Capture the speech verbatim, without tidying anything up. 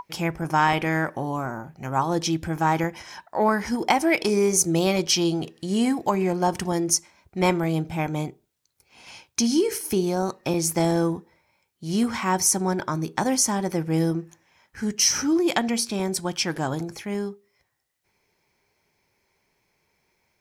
care provider or neurology provider, or whoever is managing you or your loved one's memory impairment, do you feel as though you have someone on the other side of the room who truly understands what you're going through?